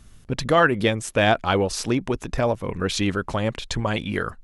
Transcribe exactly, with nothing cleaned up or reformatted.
But to guard against that, I will sleep with the telephone receiver clamped to my ear.